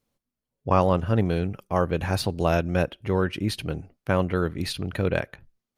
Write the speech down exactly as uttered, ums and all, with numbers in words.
While on honeymoon, Arvid Hasselblad met George Eastman, founder of Eastman Kodak.